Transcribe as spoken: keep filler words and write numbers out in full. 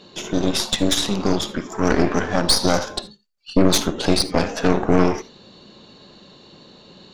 released two singles before Abrahams left. He was replaced by Phil Grove.